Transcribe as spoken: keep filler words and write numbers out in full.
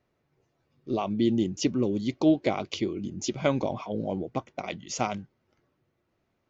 南面連接路以高架橋連接香港口岸和北大嶼山